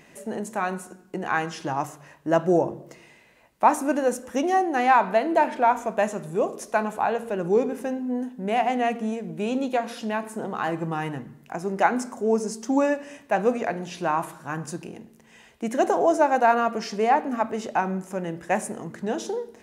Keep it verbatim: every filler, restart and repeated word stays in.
In Instanz in ein Schlaflabor. Was würde das bringen? Naja, wenn der Schlaf verbessert wird, dann auf alle Fälle Wohlbefinden, mehr Energie, weniger Schmerzen im Allgemeinen. Also ein ganz großes Tool, da wirklich an den Schlaf ranzugehen. Die dritte Ursache deiner Beschwerden habe ich ähm, von den Pressen und Knirschen.